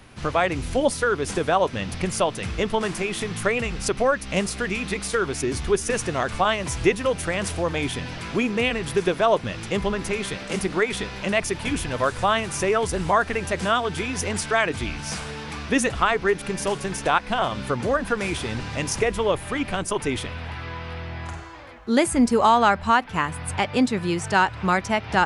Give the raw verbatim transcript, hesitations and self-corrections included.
providing full-service development, consulting, implementation, training, support, and strategic services to assist in our clients' digital transformation. We manage the development, implementation, integration, and execution of our clients' sales and marketing technologies and strategies. Visit Highbridge Consultants dot com for more information and schedule a free consultation. Listen to all our podcasts at interviews dot martech dot